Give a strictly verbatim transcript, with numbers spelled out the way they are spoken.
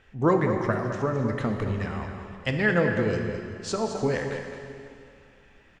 Brogan crowd's running the company now, and they're no good. Sell quick.